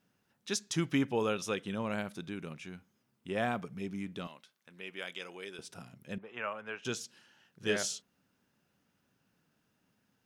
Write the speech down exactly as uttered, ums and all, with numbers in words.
Just two people that it's like, you know what I have to do, don't you? Yeah, but maybe you don't. And maybe I get away this time. And, you know, and there's just this